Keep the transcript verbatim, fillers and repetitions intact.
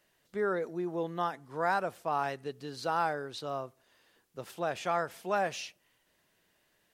Spirit, we will not gratify the desires of the flesh. Our flesh